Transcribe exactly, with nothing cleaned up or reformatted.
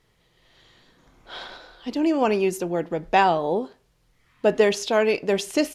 I don't even want to use the word rebel, but they're starting, their system